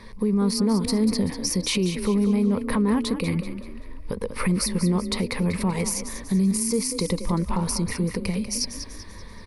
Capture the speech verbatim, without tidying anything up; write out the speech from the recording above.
"We must not enter," said she, "for we may not come out again." But the prince would not take her advice, and insisted upon passing through the gates.